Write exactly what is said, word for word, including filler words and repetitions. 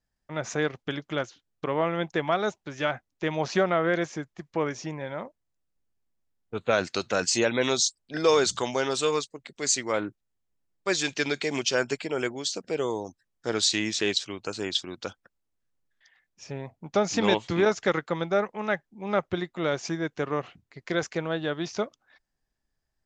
van a ser películas probablemente malas, pues ya te emociona ver ese tipo de cine, ¿no? Total, total. Sí, al menos lo ves con buenos ojos porque pues igual, pues yo entiendo que hay mucha gente que no le gusta, pero, pero sí, se disfruta, se disfruta. Sí. Entonces, si me No, tuvieras que recomendar una, una película así de terror que creas que no haya visto,